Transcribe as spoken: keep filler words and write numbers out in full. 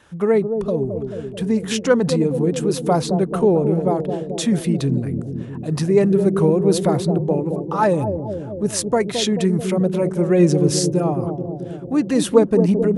great pole, to the extremity of which was fastened a cord of about two feet in length, and to the end of the cord was fastened a ball of iron, with spikes shooting from it like the rays of a star. With this weapon he